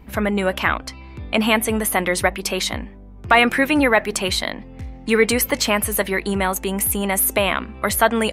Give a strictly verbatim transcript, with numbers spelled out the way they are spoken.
from a new account, enhancing the sender's reputation. By improving your reputation, you reduce the chances of your emails being seen as spam or suddenly